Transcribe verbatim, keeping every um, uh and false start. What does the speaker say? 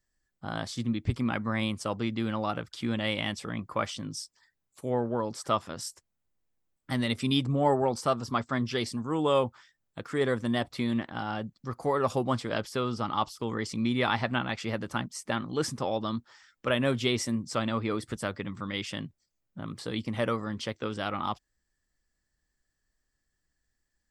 Uh, she's going to be picking my brain, so I'll be doing a lot of Q and A answering questions for World's Toughest. And then if you need more World's Toughest, my friend Jason Rulo, a creator of the Neptune, uh, recorded a whole bunch of episodes on obstacle racing media. I have not actually had the time to sit down and listen to all of them, but I know Jason, so I know he always puts out good information. Um, so you can head over and check those out on Obstacle.